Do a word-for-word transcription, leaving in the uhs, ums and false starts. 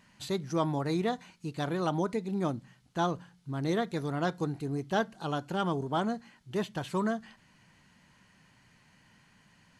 set Joan Moreira i carrer La Motte Grinyón, tal manera que donarà continuïtat a la trama urbana d'esta zona